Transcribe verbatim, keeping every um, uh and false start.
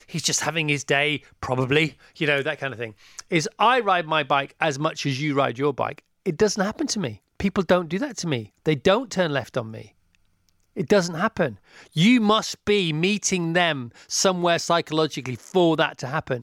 he's just having his day, probably, you know, that kind of thing, is I ride my bike as much as you ride your bike. It doesn't happen to me. People don't do that to me. They don't turn left on me. It doesn't happen. You must be meeting them somewhere psychologically for that to happen.